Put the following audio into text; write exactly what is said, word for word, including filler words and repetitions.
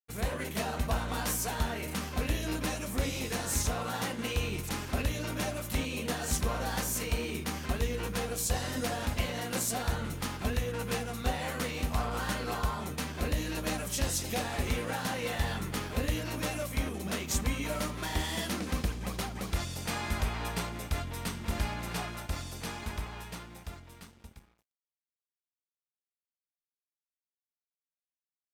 America by my side. A little bit of read, that's all I need. A little bit of tea, that's what I see. A little bit of Sandra and the sun. A little bit of Mary all night long. A little bit of Jessica, here I am. A little bit of you makes me your man.